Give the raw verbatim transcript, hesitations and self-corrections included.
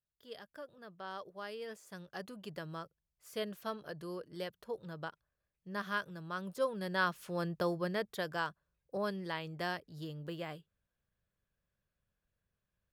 ꯀꯤ ꯑꯀꯛꯅꯕ ꯋꯥꯌꯦꯜꯁꯪ ꯑꯗꯨꯒꯤꯗꯃꯛ ꯁꯦꯟꯐꯝ ꯑꯗꯨ ꯂꯦꯞꯊꯣꯛꯅꯕ ꯅꯍꯥꯛꯅ ꯃꯥꯡꯖꯧꯅꯅ ꯐꯣꯟ ꯇꯧꯕ ꯅꯠꯇ꯭ꯔꯒ ꯑꯣꯟꯂꯥꯏꯟꯗ ꯌꯦꯡꯕ ꯌꯥꯏ꯫